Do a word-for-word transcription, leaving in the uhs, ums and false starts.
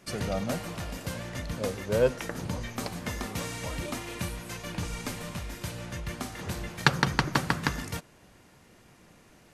Zahmet. Evet.